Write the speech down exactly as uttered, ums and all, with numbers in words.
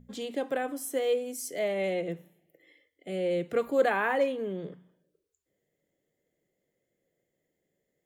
dica para vocês é, é, procurarem